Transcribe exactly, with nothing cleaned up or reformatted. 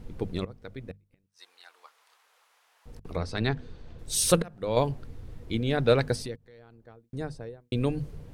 pupnya luwak tapi dari enzimnya luwak. Rasanya sedap dong. Ini adalah kesekian kalinya saya minum